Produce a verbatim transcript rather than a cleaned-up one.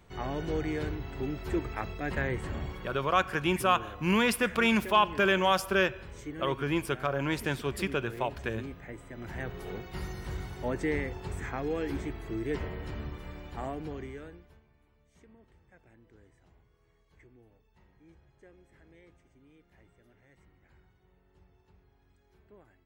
E adevărat, credința nu este prin faptele noastre, dar o credință care nu este însoțită de fapte.